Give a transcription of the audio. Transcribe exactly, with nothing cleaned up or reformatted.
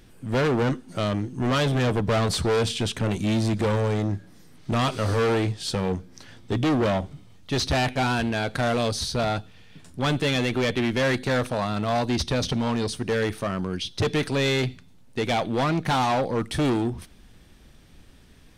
Very rem um, reminds me of a Brown Swiss, just kind of easygoing, not in a hurry, so they do well. Just tack on, uh, Carlos, uh, one thing I think we have to be very careful on all these testimonials for dairy farmers. Typically, they got one cow or two